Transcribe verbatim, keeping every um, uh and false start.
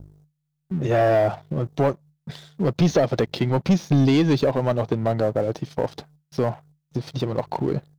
Ja, ja. Und One Piece ist einfach der King. One Piece lese ich auch immer noch den Manga relativ oft. So, den finde ich immer noch cool.